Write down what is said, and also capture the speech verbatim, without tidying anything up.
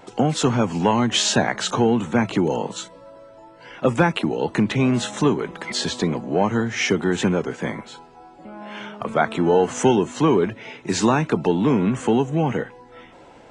also have large sacs called vacuoles. A vacuole contains fluid consisting of water, sugars, and other things. A vacuole full of fluid is like a balloon full of water.